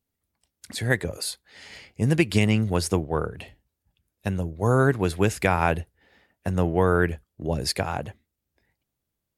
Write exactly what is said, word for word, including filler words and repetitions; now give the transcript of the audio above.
So here it goes. In the beginning was the Word, and the Word was with God, and the Word was God.